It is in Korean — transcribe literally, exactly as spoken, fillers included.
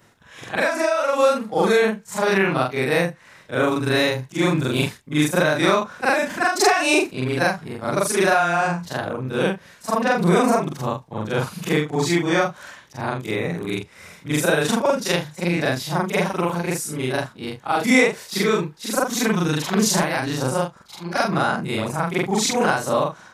안녕하세요 여러분. 오늘 사회를 맡게 된 여러분들의 귀염둥이 미스터라디오 나는 남창희입니다. 예, 반갑습니다. 자, 여러분들 성장 동영상부터 먼저 함께 보시고요. 자, 함께 우리 미스터라디오 첫 번째 생일잔치 함께 하도록 하겠습니다. 예, 아 뒤에 지금 식사 푸시는 분들 잠시 자리에 앉으셔서 잠깐만 예, 영상 함께 보시고 나서